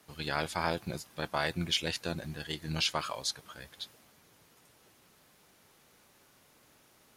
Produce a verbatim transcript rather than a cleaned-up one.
Lorealverhalten ist bei beiden Geschlechtern in der Regel nur schwach ausgeprägt.